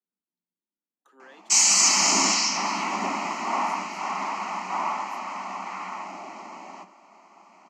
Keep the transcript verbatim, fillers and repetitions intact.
Courageous.